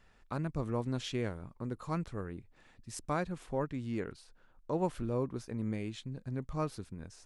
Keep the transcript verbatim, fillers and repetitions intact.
Anna Pavlovna Scherer, on the contrary, despite her forty years, overflowed with animation and impulsiveness.